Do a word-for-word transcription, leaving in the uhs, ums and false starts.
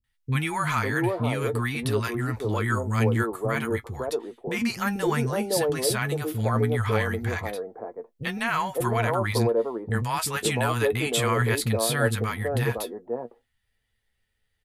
When you were hired, you agreed to let your employer run your credit report, maybe unknowingly simply signing a form in your hiring packet. And now, for whatever reason, your boss lets you know that H R has concerns about your debt.